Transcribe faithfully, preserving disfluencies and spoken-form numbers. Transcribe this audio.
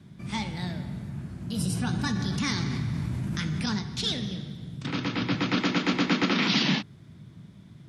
Hello, this is from Funky Town. I'm gonna kill you.